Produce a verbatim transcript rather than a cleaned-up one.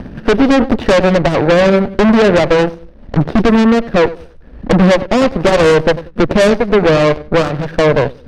visited the children about wearing India rubbers and keeping on their coats, and behaved altogether as if the cares of the world were on her shoulders.